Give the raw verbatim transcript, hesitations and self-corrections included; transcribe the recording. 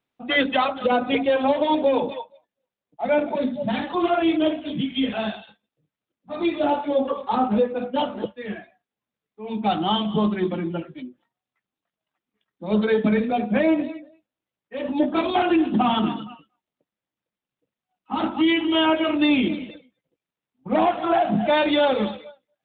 जिस जात जाति के लोगों को अगर कोई सेकुलर इमेज किसी की है, सभी जातियों को साथ लेकर चल सकते हैं, तो उनका नाम चौधरी बरिंदर सिंह। चौधरी बरिंदर सिंह एक मुकम्मल इंसान, हर चीज में अग्रणी, ब्रॉडलेस कैरियर,